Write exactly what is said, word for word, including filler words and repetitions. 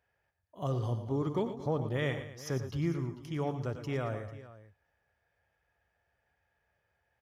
Al Hamburgo? Ho ne, sed diru kiom da tiaj.